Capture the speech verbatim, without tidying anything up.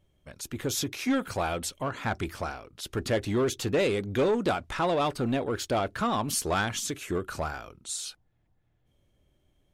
Because secure clouds are happy clouds. Protect yours today at go dot palo alto networks dot com slash secure clouds.